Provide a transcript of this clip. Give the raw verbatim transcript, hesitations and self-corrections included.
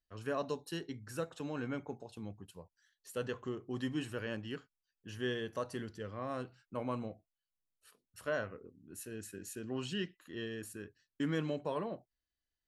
Alors, je vais adopter exactement le même comportement que toi. C'est-à-dire qu'au début, je vais rien dire. Je vais tâter le terrain. Normalement, f- frère, c'est c'est- c'est logique et c'est humainement parlant.